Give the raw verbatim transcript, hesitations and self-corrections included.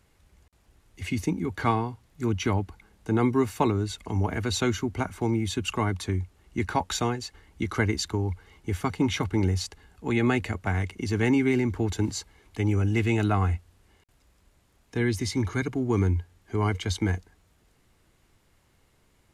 If you think your car, your job, the number of followers on whatever social platform you subscribe to, your cock size, your credit score, your fucking shopping list, or your makeup bag is of any real importance, then you are living a lie. There is this incredible woman who I've just met.